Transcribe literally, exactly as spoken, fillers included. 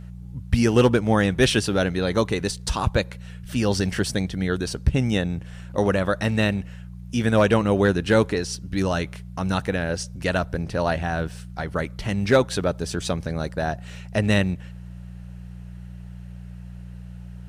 be a little bit more ambitious about it and be like, okay, this topic feels interesting to me, or this opinion or whatever. And then even though I don't know where the joke is, be like, I'm not going to get up until I have, I write ten jokes about this or something like that. And then